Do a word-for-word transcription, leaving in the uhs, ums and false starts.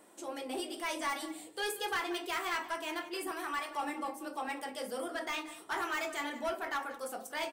show में नहीं दिखाई जा रही, तो इसके बारे में क्या है आपका कहना, प्लीज हमें हमारे कमेंट बॉक्स में कमेंट करके जरूर बताएं और हमारे चैनल बोल फटाफट को सब्सक्राइब